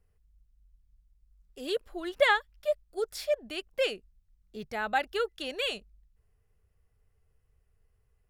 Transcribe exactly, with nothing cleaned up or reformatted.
এই ফুলটা কি কুৎসিত দেখতে! এটা আবার কেউ কেনে?